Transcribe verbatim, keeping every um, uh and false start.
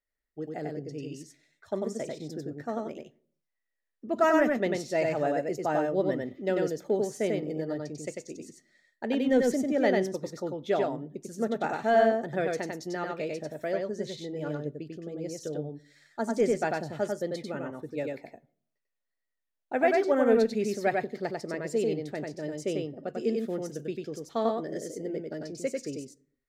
with elegant ease, Conversations with McCartney. The book I recommend today, however, is by a woman known as Poor Sin in the nineteen sixties. And even though Cynthia Lennon's book is called John, it's as much about her and her attempt to navigate her frail position in the eye of the Beatlemania storm as it is about her husband who ran off with Yoko. I read it when I wrote a piece for Record Collector magazine in twenty nineteen about the influence of the Beatles' partners in the mid nineteen sixties.